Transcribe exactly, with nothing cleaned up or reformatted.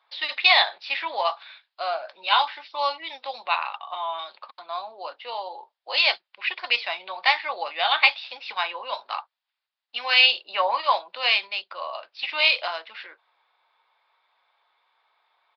碎片，其实我呃，你要是说运动吧，呃，可能我就我也不是特别喜欢运动，但是我原来还挺喜欢游泳的，因为游泳对那个脊椎呃就是